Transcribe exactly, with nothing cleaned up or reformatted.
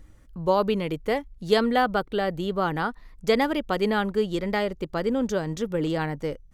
Bobby நடித்த யம்லா பக்லா தீவானா ஜனவரி பதினான்கு, இரண்டாயிரத்து பதினொன்று அன்று வெளியானது.